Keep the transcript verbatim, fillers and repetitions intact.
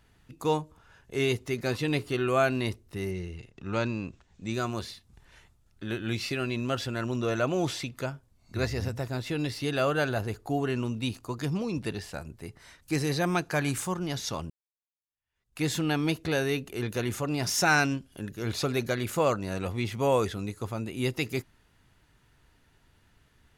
este, canciones que lo han, este, lo han, digamos, lo, lo hicieron inmerso en el mundo de la música, gracias a estas canciones, y él ahora las descubre en un disco que es muy interesante, que se llama California Sun, que es una mezcla de el California Sun, el, el Sol de California, de los Beach Boys, un disco fan de, y este que es